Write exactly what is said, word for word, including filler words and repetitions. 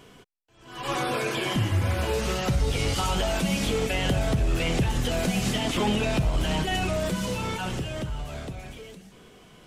Stronger.